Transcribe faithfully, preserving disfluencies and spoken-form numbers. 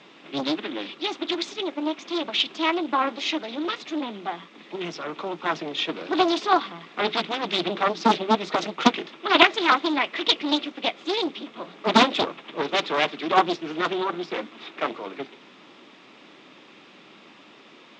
Indubitably. Yes, but you were sitting at the next table. She turned and borrowed the sugar. You must remember. Oh, yes, I recall passing the sugar. Well, then you saw her. I repeat, we were deep in conversation. We were discussing cricket. Well, I don't see how a thing like cricket can make you forget seeing people. Oh, don't you? Oh, if that's your attitude, obviously there's nothing more to be said. Come, Caldicott.